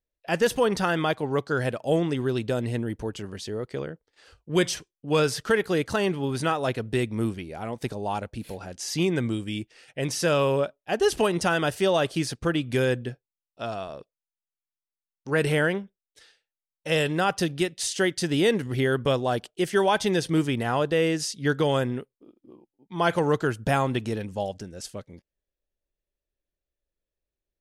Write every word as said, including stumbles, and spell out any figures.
at this point in time, Michael Rooker had only really done Henry Portrait of a Serial Killer, which was critically acclaimed, but was not like a big movie. I don't think a lot of people had seen the movie. And so at this point in time, I feel like he's a pretty good uh, red herring. And not to get straight to the end here, but like if you're watching this movie nowadays, you're going, Michael Rooker's bound to get involved in this fucking.